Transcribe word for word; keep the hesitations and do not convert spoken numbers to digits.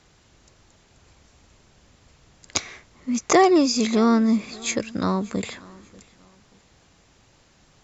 виталий зеленый чернобыль